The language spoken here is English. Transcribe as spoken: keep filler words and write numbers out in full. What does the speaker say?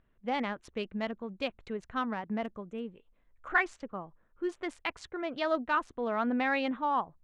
Then out spake Medical Dick to his comrade Medical Davy. Christicle, who's this excrement yellow gospeler on the Marion Hall?